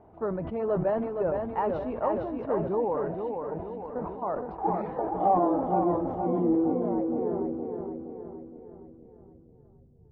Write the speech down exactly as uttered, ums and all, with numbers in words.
For Michaela Bensko, as she opens her door, her heart. Oh,